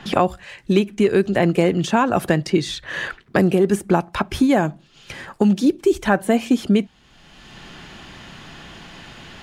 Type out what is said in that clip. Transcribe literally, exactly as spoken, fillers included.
Auch leg dir irgendeinen gelben Schal auf deinen Tisch, ein gelbes Blatt Papier. Umgib dich tatsächlich mit